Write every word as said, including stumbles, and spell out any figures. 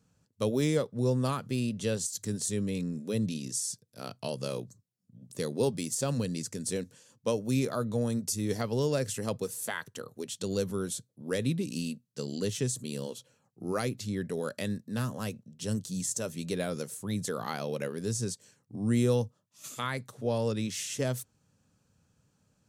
But we will not be just consuming Wendy's, uh, although there will be some Wendy's consumed, but we are going to have a little extra help with Factor, which delivers ready-to-eat, delicious meals right to your door, and not like junky stuff you get out of the freezer aisle, whatever. This is real, high-quality, chef